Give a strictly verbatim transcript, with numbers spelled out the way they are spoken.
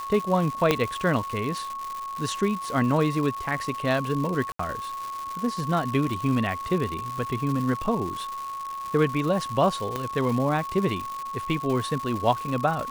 Take one quite external case. The streets are noisy with taxicabs and motor cars. But this is not due to human activity, but to human repose. There would be less bustle if there were more activity, if people were simply walking about.